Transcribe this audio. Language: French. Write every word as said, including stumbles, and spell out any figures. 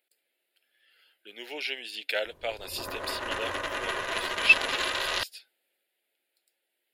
Le nouveau jeu musical part d'un système similaire au premier opus de Chargé Forest.